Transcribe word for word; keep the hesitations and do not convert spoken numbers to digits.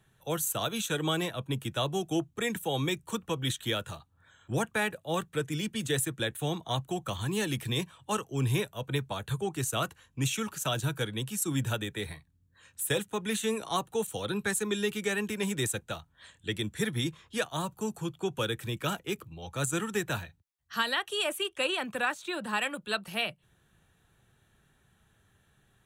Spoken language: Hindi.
और सावी शर्मा ने अपनी किताबों को प्रिंट फॉर्म में खुद पब्लिश किया था। वॉटपैड और प्रतिलिपि जैसे प्लेटफॉर्म आपको कहानियां लिखने और उन्हें अपने पाठकों के साथ निःशुल्क साझा करने की सुविधा देते हैं। सेल्फ पब्लिशिंग आपको फौरन पैसे मिलने की गारंटी नहीं दे सकता, लेकिन फिर भी यह आपको खुद को परखने का एक मौका जरूर देता है। हालांकि ऐसी कई अंतर्राष्ट्रीय उदाहरण उपलब्ध है